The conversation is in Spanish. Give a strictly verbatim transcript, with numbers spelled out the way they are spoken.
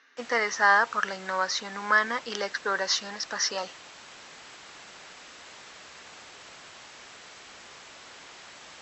Interesada por la innovación humana y la exploración espacial.